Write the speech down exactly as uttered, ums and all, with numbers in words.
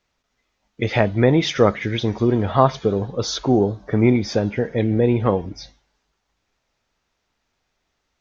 It had many structures including a hospital, a school, community center and many homes.